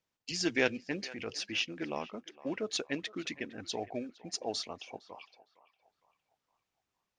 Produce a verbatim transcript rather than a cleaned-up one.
Diese werden entweder zwischengelagert oder zur endgültigen Entsorgung ins Ausland verbracht.